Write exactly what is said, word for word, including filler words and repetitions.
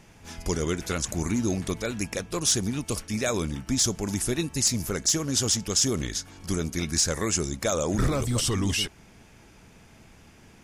por haber transcurrido un total de catorce minutos tirado en el piso por diferentes infracciones o situaciones durante el desarrollo de cada uno. Radio Solution.